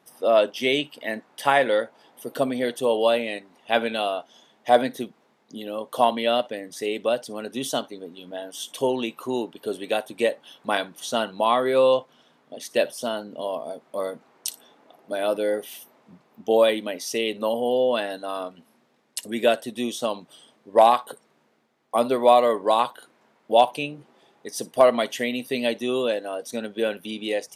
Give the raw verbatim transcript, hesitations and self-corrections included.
uh, Jake and Tyler for coming here to Hawaii and having uh having to you know call me up and say, hey, Butts, I want to do something with you, man. It's totally cool because we got to get my son Mario, my stepson, or or my other boy, you might say, Noho, and um, we got to do some rock, underwater rock walking. It's a part of my training thing I do, and uh, it's going to be on V B S